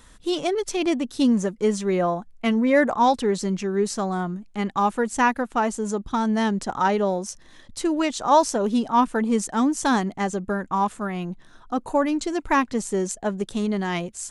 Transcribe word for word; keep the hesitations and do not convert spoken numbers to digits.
He imitated the kings of Israel and reared altars in Jerusalem and offered sacrifices upon them to idols, to which also he offered his own son as a burnt offering, according to the practices of the Canaanites.